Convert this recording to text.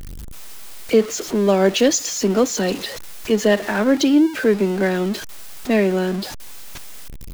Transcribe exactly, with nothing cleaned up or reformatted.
Its largest single site is at Aberdeen Proving Ground, Maryland.